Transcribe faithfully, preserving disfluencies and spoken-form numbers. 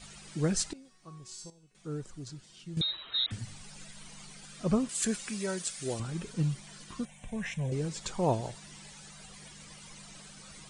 Resting on the solid earth was a human, about fifty yards wide and proportionally as tall.